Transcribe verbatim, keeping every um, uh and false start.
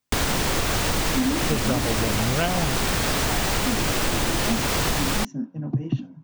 The trouble getting around. Decent innovation.